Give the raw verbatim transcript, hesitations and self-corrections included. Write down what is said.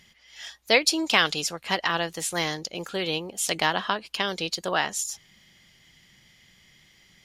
Thirteen counties were cut out of this land, including Sagadahoc County to the west.